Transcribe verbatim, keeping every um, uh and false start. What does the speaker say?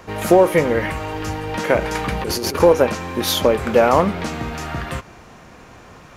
Forefinger. Okay, this is the cool thing. You swipe down.